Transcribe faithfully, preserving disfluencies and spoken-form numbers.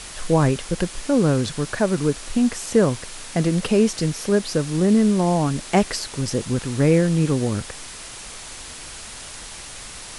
white, but the pillows were covered with pink silk and encased in slips of linen lawn exquisite with rare needlework.